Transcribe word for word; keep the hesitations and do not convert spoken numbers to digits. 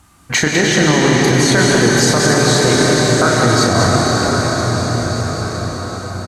Traditionally conservative southern state, Arkansas.